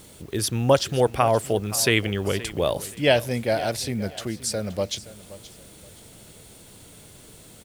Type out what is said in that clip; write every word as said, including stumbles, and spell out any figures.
is much more powerful than saving your way to wealth. Yeah, I think I, I've seen the tweet sent a bunch of